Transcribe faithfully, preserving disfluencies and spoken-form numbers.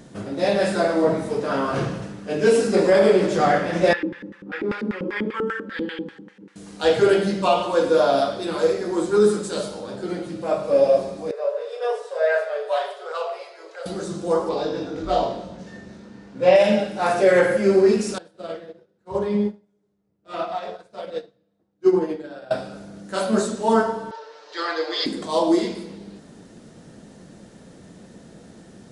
And then I started working full time on it. And this is the revenue chart. And then I couldn't keep up with, uh, you know, it, it was really successful. I couldn't keep up uh, with all the emails, so I asked my wife to help me do customer support while I did the development. Then, after a few weeks, I started coding. Uh, I started doing uh, customer support during the week, all week.